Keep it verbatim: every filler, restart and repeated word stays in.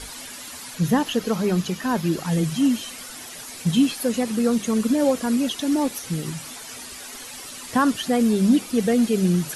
Zawsze trochę ją ciekawił, ale dziś, dziś coś jakby ją ciągnęło tam jeszcze mocniej. Tam przynajmniej nikt nie będzie mi nic